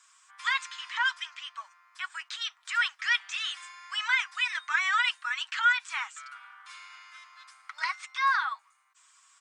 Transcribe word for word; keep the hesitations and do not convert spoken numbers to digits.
Let's keep helping people. If we keep doing good deeds, we might win the Bionic Bunny contest. Let's go!